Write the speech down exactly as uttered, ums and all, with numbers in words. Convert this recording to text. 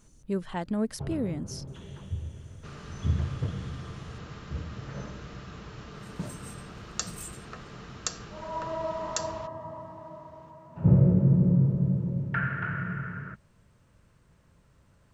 You've had no experience.